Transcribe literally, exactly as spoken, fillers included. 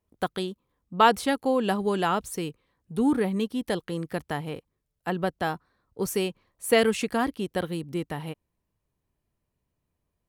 تقی بادشاہ کو لہو و لعب سے دور رہنے کی تلقین کرتا ہے البتہ اسے سیر و شکار کی ترغیب دیتا ہے ۔